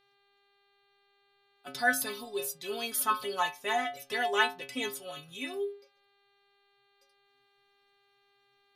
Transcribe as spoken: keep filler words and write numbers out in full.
a person who is doing something like that, if their life depends on you,